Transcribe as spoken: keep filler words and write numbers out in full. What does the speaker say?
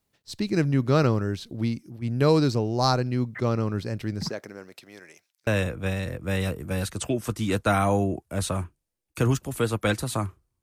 Speaking of new gun owners, we we know there's a lot of new gun owners entering the Second Amendment community. Hvad, hvad, hvad, jeg, hvad jeg skal tro, fordi at der er jo, altså, kan du huske professor Balthasar?